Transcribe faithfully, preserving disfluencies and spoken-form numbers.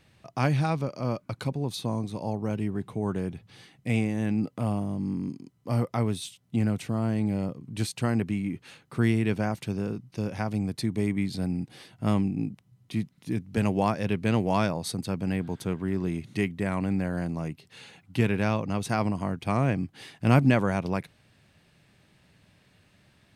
I have a, a couple of songs already recorded, and um, I, I was, you know, trying, uh, just trying to be creative after the, the having the two babies, and um, it been a while. It had been a while since I've been able to really dig down in there and like get it out, and I was having a hard time, and I've never had a, like